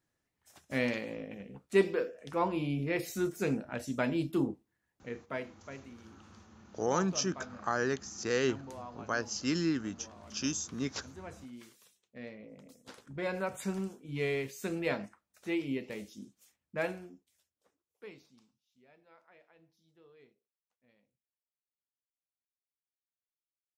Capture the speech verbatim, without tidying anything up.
诶，这讲伊迄施政还是满意度，诶，摆摆伫。Кончик Алексей Васильевич Чистник。这嘛是诶，要安怎称伊的声量，这伊的代志，咱百姓是安怎爱安居乐业。